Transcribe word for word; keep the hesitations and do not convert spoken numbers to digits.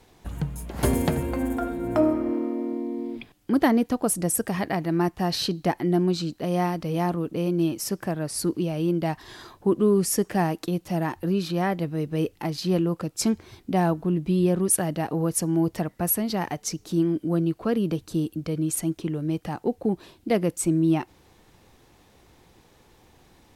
Mutane takwas da suka hada da mata shida, namiji ɗaya da yaro ɗaya ne suka rasu yayin da hudu suka ketara rijiya da baibai a jiya lokacin da gulbi ya rutsa da wata motar fasanja a cikin wani kwari da ke da nisan kilomita uku daga Timiya.